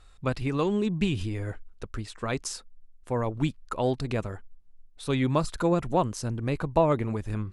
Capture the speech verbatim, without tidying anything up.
But he'll only be here, the priest writes, for a week altogether. So you must go at once and make a bargain with him,